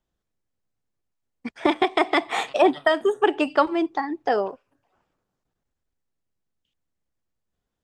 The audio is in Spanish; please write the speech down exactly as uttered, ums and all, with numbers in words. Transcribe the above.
Entonces, ¿por qué comen tanto?